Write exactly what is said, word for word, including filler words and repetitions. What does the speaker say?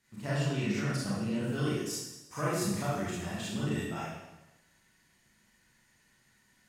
Casualty Insurance Company and Affiliates. Price and coverage match limited by